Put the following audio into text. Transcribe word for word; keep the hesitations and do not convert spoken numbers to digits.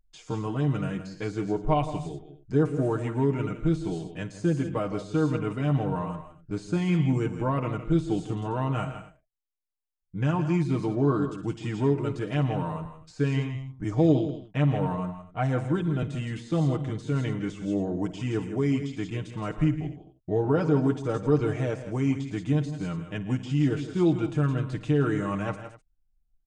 from the Lamanites as it were possible. Therefore he wrote an epistle and sent it by the servant of Ammoron, the same who had brought an epistle to Moroni. Now these are the words which he wrote unto Ammoron, saying, Behold, Ammoron, I have written unto you somewhat concerning this war which ye have waged against my people, or rather which thy brother hath waged against them, and which ye are still determined to carry on after.